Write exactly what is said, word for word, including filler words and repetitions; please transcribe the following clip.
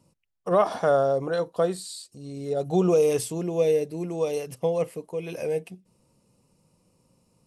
راح آه، امرئ القيس يجول ويسول ويدول ويدور في كل الأماكن.